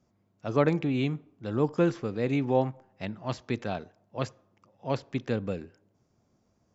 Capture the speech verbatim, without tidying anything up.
According to him, the locals were very warm and hospital, hospitable.